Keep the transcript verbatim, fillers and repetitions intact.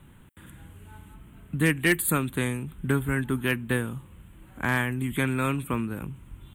They did something different to get there, and you can learn from them.